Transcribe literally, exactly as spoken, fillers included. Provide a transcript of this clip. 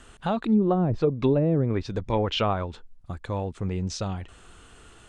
"How can you lie so glaringly to the poor child?" I called from the inside.